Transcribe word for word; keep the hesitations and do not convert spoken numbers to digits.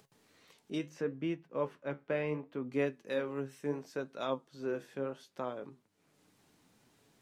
It's a bit of a pain to get everything set up the first time.